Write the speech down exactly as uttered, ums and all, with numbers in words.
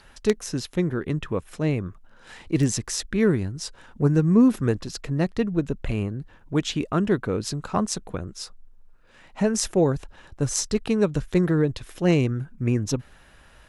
sticks his finger into a flame. It is experience when the movement is connected with the pain which he undergoes in consequence. Henceforth, the sticking of the finger into flame means a